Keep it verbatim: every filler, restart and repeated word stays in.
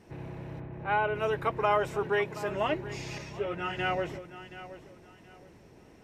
Add another couple hours for breaks and lunch, so nine hours.